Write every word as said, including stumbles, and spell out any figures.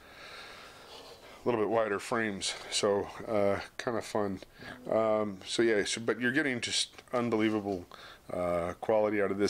a little bit wider frames, so uh, kind of fun. Um, so yeah, so, but you're getting just unbelievable uh, quality out of this.